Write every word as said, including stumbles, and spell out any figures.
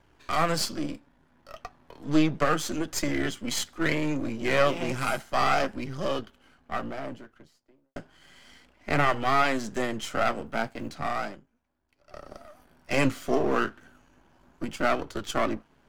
honestly, we burst into tears, we screamed, we yelled, yes. we high-fived, we hugged our manager, Christina, and our minds then traveled back in time uh, and forward. We traveled to Charlie